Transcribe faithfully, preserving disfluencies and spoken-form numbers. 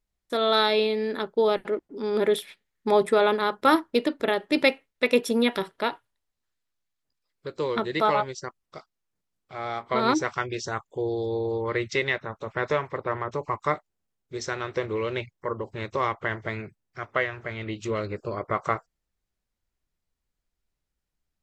Selain aku har- harus mau jualan apa, itu berarti pack- packagingnya kakak Betul. Jadi kalau apa? misal eh, kalau Hah? misalkan bisa aku rinciin ya Tatof, itu yang pertama tuh kakak bisa nonton dulu nih produknya itu apa yang pengen apa yang pengen dijual gitu. Apakah